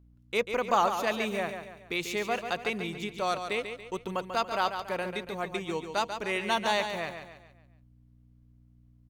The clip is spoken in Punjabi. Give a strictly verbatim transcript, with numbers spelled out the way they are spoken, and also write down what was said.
ਇਹ ਪ੍ਰਭਾਵਸ਼ਾਲੀ ਹੈ। ਪੇਸ਼ੇਵਰ ਅਤੇ ਨਿੱਜੀ ਤੌਰ 'ਤੇ ਉੱਤਮਤਾ ਪ੍ਰਾਪਤ ਕਰਨ ਦੀ ਤੁਹਾਡੀ ਯੋਗਤਾ ਪ੍ਰੇਰਣਾਦਾਇਕ ਹੈ।